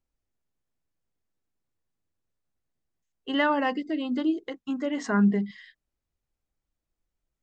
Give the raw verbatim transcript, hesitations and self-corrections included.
Y la verdad que estaría interi- eh, interesante.